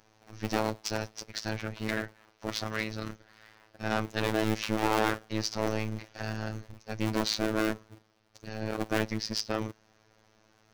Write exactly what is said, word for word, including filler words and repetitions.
without that extension here for some reason. Um, anyway, if you are installing um, a Windows Server uh, operating system,